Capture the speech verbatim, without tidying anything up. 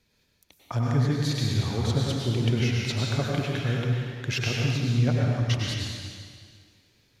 Angesichts dieser haushaltspolitischen Zaghaftigkeit gestatten Sie mir ein Abschließend.